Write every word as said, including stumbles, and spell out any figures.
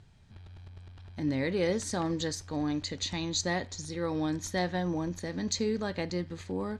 And there it is. So I'm just going to change that to zero one seven one seven two like I did before.